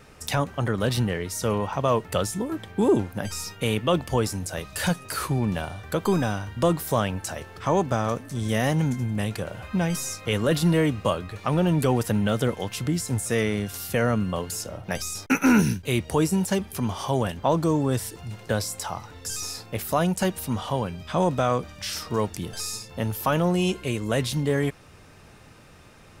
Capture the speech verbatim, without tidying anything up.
count under legendary, so how about Guzzlord? Ooh, nice. A bug poison type, Kakuna. Kakuna. Bug flying type. How about Yanmega? Nice. A legendary bug. I'm gonna go with another Ultra Beast and say Pheromosa. Nice. A poison type from Hoenn. I'll go with Dustox. A flying type from Hoenn. How about Tropius? And finally, a legendary